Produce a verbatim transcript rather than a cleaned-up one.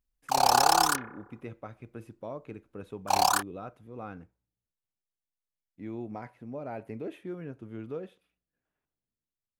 É o, o Peter Parker principal, aquele que pareceu o barrigudo lá, tu viu lá, né? E o Marcos Morales. Tem dois filmes, né? Tu viu os dois?